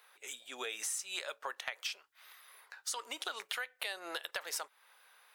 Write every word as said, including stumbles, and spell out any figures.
U A C protection. So neat little trick, and definitely something